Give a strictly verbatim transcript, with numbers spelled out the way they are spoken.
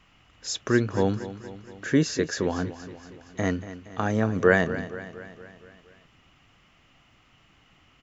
Spring Home, three six one, and Ayam Brand.